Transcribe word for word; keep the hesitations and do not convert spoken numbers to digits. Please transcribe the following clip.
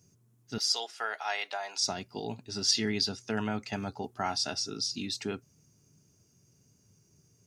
The sulfur-iodine cycle is a series of thermochemical processes used to